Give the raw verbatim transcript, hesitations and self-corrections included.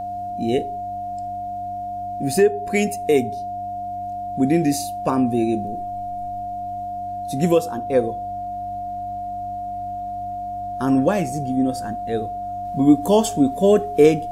Yeah. If you say print egg within this span variable to give us an error. And why is it giving us an error? Because we called egg